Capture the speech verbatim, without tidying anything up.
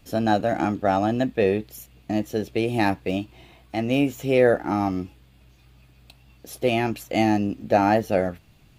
It's another umbrella in the boots, and it says be happy. And these here um, stamps and dies are